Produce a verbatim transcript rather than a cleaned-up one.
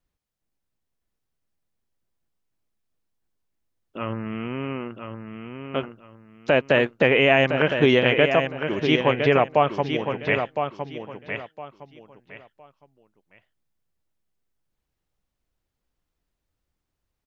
อืมอืเออมแต่แต่แต่ เอ ไอ มันก็คือยังไงก็ต้องอยู่ที่คนที่เราป้อนข้อมูลถูกไหม